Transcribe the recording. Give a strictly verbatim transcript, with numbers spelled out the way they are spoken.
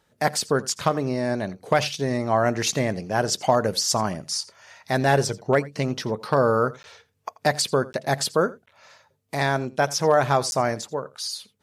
experts coming in and questioning our understanding. That is part of science. And that is a great thing to occur, expert to expert. And that's how, how science works.